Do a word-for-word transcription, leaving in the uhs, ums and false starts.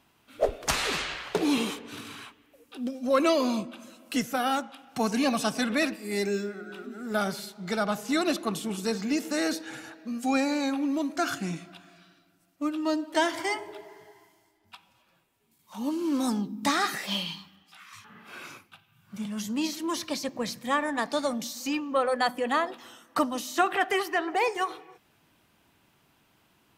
Bueno, quizá podríamos hacer ver que el, las grabaciones con sus deslices fue un montaje. ¿Un montaje? Un montaje. De los mismos que secuestraron a todo un símbolo nacional como Sócrates del Bello.